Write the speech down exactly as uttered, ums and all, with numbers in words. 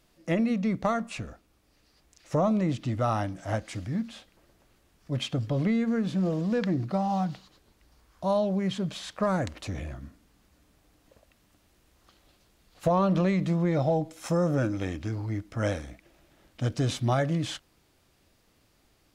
Any departure from these divine attributes, which the believers in the living God always ascribe to him. Fondly do we hope, fervently do we pray, that this mighty